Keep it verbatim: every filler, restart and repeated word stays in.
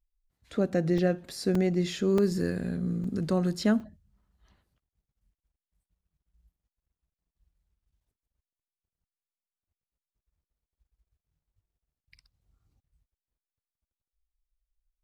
Toi, tu as déjà semé des choses euh, dans le tien?